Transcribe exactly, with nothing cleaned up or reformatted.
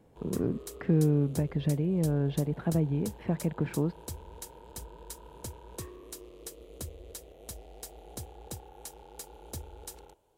euh, que, bah, que j'allais, euh, j'allais travailler, faire quelque chose.